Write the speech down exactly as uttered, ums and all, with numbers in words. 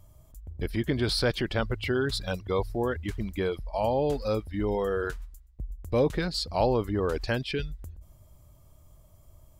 If you can just set your temperatures and go for it, you can give all of your focus, all of your attention